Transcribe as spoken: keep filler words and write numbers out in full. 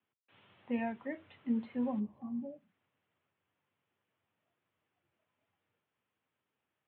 They are grouped in two ensembles.